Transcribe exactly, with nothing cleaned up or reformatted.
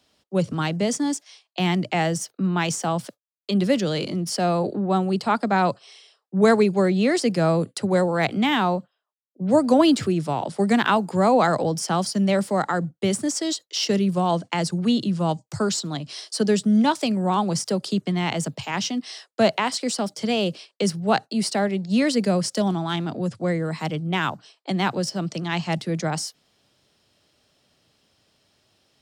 with my business and as myself individually. And so when we talk about where we were years ago to where we're at now, we're going to evolve. We're going to outgrow our old selves, and therefore our businesses should evolve as we evolve personally. So there's nothing wrong with still keeping that as a passion, but ask yourself today, is what you started years ago still in alignment with where you're headed now? And that was something I had to address